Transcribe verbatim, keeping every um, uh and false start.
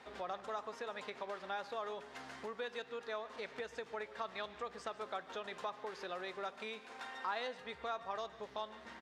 প্ৰদান কৰা হৈছিল আমি সেই খবৰ জনাই আছোঁ আৰু পূৰ্বে যেহেতু তেওঁ এ পি এছ চি পৰীক্ষা নিয়ন্ত্ৰক হিচাপে কাৰ্যনিৰ্বাহ কৰিছিল আৰু এইগৰাকী আই এছ বিষয়া ভাৰত ভূষণ